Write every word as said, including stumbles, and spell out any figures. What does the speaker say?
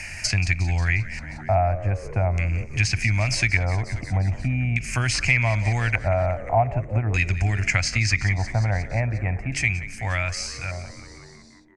into glory uh, just um, just a few months ago when he first came on board uh, onto literally the board of trustees at Greenville Seminary and began teaching for us. Uh,